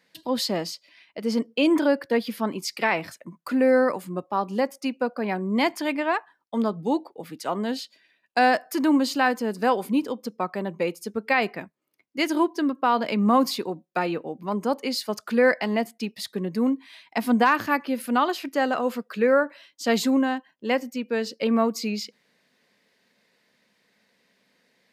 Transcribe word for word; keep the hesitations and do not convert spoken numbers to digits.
proces. Het is een indruk dat je van iets krijgt. Een kleur of een bepaald lettertype kan jou net triggeren om dat boek of iets anders uh, te doen besluiten het wel of niet op te pakken en het beter te bekijken. Dit roept een bepaalde emotie op bij je op, want dat is wat kleur en lettertypes kunnen doen. En vandaag ga ik je van alles vertellen over kleur, seizoenen, lettertypes, emoties.